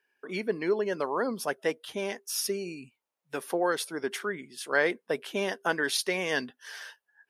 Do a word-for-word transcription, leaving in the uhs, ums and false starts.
even newly in the rooms, like they can't see the forest through the trees, right? They can't understand